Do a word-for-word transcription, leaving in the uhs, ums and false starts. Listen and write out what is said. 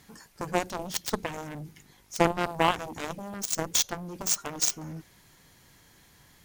gehörte nicht zu Bayern, sondern war ein eigenes, selbstständiges Reichsland.